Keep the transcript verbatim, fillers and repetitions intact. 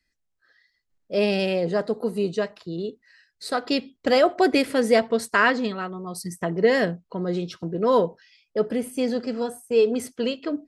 É, já tô com o vídeo aqui. Só que para eu poder fazer a postagem lá no nosso Instagram, como a gente combinou, eu preciso que você me explique um